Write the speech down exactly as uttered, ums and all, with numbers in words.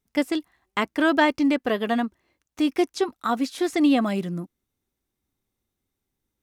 സർക്കസിൽ അക്രോബാറ്റിൻറെ പ്രകടനം തികച്ചും അവിശ്വസനീയമായിരുന്നു!